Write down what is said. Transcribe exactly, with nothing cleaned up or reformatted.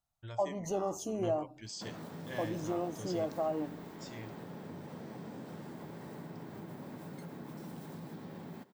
La po' di femmina secondo me è un gelosia, po' più se... un po' Eh, di esatto, gelosia, sì. sai. Sì.